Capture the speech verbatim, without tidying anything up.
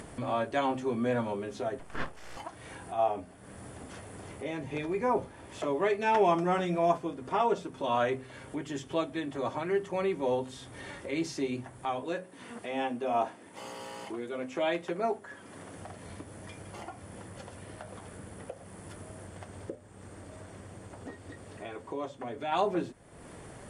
uh, down to a minimum inside. Um, and here we go. So right now I'm running off of the power supply, which is plugged into one hundred twenty volts A C outlet, and uh, we're going to try to milk. And of course my valve is